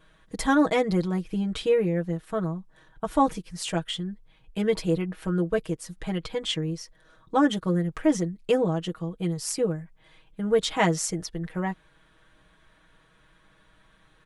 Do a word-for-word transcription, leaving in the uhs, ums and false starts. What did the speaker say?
The tunnel ended like the interior of a funnel, a faulty construction, imitated from the wickets of penitentiaries, logical in a prison, illogical in a sewer, and which has since been corrected.